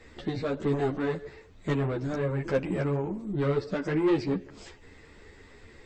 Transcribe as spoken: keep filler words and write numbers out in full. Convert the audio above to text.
છ સાત થઈને આપણે એને વધારે હવે કરી એનો વ્યવસ્થા કરીએ છીએ।